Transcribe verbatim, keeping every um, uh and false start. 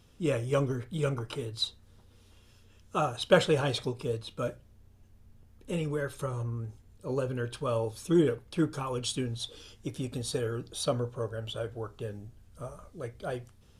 Yeah, younger younger kids, uh, especially high school kids, but anywhere from eleven or twelve through to, through college students, if you consider summer programs I've worked in. Uh, like I